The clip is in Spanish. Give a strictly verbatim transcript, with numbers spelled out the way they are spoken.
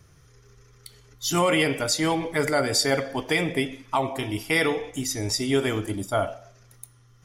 Su orientación es la de ser potente aunque ligero y sencillo de utilizar.